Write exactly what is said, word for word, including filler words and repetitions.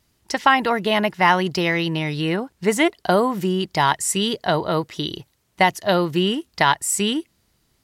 To find Organic Valley Dairy near you, visit O V dot coop. That's O V dot coop.